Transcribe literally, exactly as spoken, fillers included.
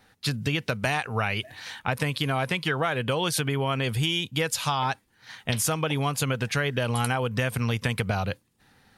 to get the bat right. I think, you know, I think you're right. Adolis would be one. If he gets hot and somebody wants him at the trade deadline, I would definitely think about it.